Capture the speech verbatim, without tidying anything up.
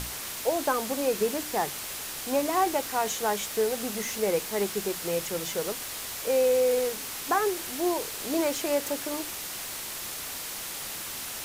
oradan buraya gelirken nelerle karşılaştığını bir düşünerek hareket etmeye çalışalım. Ee, ben bu yine şeye takılmış